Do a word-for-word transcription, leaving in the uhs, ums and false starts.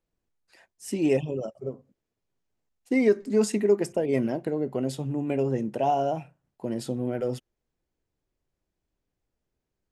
Sí, es verdad, pero sí, yo, yo sí creo que está bien, ¿ah? Creo que con esos números de entrada, con esos números